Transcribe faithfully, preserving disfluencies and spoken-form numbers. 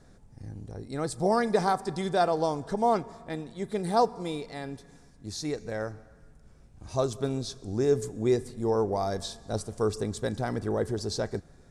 And, uh, you know, it's boring to have to do that alone. Come on, and you can help me. And you see it there. Husbands, live with your wives. That's the first thing. Spend time with your wife. Here's the second.